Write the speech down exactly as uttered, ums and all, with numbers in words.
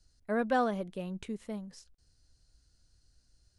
Arabella had gained two things.